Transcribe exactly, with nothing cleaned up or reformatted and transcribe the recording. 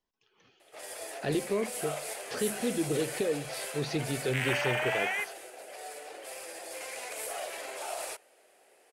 À l'époque, très peu de breakouts possédaient un dessin correct.